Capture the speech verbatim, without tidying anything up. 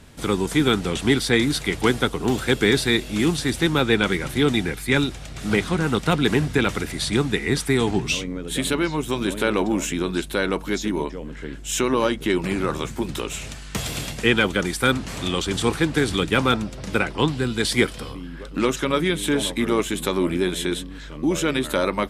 Introducido en dos mil seis, que cuenta con un G P S y un sistema de navegación inercial, mejora notablemente la precisión de este obús. Si sabemos dónde está el obús y dónde está el objetivo, solo hay que unir los dos puntos. En Afganistán, los insurgentes lo llaman Dragón del Desierto. Los canadienses y los estadounidenses usan esta arma